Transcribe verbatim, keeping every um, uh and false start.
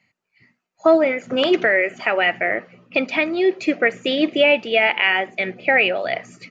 Poland's neighbors, however, continued to perceive the idea as imperialist.